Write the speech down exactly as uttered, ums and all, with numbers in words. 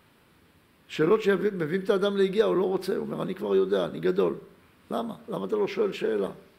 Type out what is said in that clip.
שאלות שמביאים את האדם להגיע, הוא לא רוצה, הוא אומר, אני כבר יודע, אני גדול. למה? למה אתה לא שואל שאלה?